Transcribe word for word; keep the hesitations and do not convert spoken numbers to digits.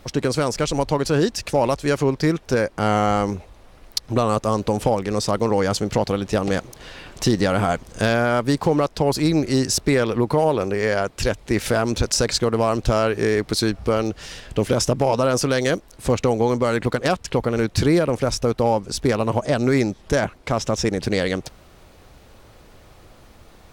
Stycken svenskar som har tagit sig hit, kvalat via full tilt. Eh, bland annat Anton Fahlgren och Sargon Roya som vi pratade lite grann med tidigare här. Eh, vi kommer att ta oss in i spellokalen. Det är trettiofem till trettiosex grader varmt här eh, på Cypern. De flesta badar än så länge. Första omgången började klockan ett. Klockan är nu tre. De flesta av spelarna har ännu inte kastats in i turneringen.